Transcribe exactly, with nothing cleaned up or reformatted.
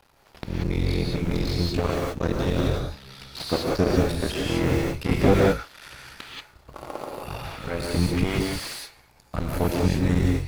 Rest in peace. Unfortunately,